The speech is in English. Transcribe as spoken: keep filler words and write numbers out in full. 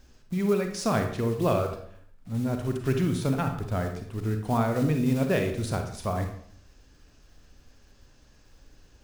You will excite your blood, and that would produce an appetite it would require a million a day to satisfy.